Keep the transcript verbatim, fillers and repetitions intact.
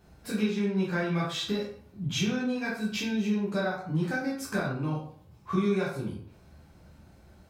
下旬に開幕してじゅうにがつちゅうじゅんからにかげつかんの冬休み、